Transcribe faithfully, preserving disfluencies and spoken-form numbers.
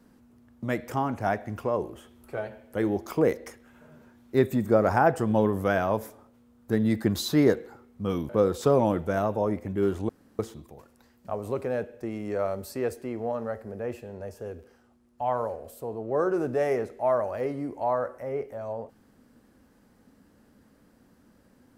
make contact and close. Okay. They will click. If you've got a hydromotor valve, then you can see it move. Okay. But a solenoid valve, all you can do is listen for it. I was looking at the um, C S D one recommendation, and they said aural. So the word of the day is aural, A U R A L.